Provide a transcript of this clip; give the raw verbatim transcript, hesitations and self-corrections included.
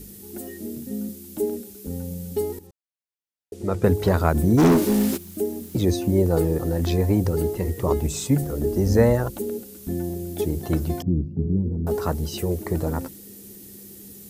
Je m'appelle Pierre Rabhi, je suis né dans le, en Algérie, dans les territoires du sud, dans le désert. J'ai été éduqué aussi bien dans ma tradition que dans la